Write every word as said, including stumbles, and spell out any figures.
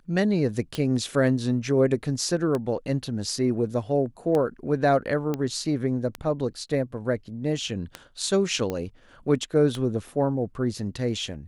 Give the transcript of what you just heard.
Many of the king's friends enjoyed a considerable intimacy with the whole court without ever receiving the public stamp of recognition socially, which goes with a formal presentation.